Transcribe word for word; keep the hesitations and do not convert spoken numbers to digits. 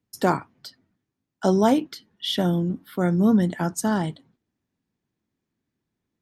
stopped. A light shone for a moment outside.